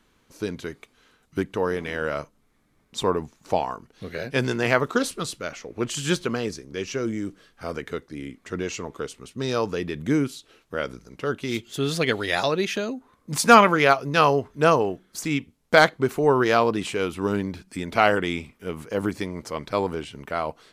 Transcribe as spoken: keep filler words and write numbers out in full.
authentic Victorian era sort of farm. Okay. And then they have a Christmas special, which is just amazing. They show you how they cook the traditional Christmas meal. They did goose rather than turkey. So is this like a reality show? It's not a reality. No, no. See, back before reality shows ruined the entirety of everything that's on television, Kyle,